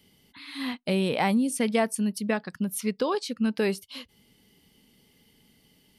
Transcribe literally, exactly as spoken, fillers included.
И они садятся на тебя как на цветочек, ну, то есть